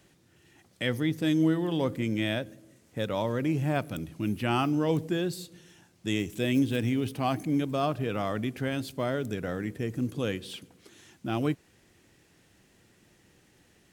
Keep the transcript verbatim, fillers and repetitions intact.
Everything we were looking at had already happened. When John wrote this, the things that he was talking about had already transpired. They'd already taken place. Now we